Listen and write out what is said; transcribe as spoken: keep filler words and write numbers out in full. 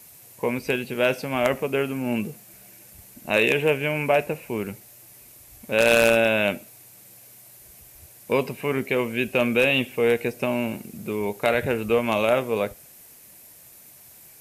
como se ele tivesse o maior poder do mundo. Aí eu já vi um baita furo. É... Outro furo que eu vi também foi a questão do cara que ajudou a Malévola,